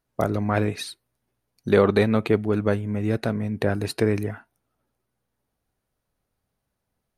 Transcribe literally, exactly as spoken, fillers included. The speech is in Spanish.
Palomares, le ordeno que vuelva inmediatamente a la Estrella.